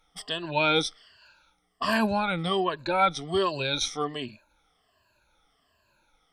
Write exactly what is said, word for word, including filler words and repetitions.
often was, I want to know what God's will is for me.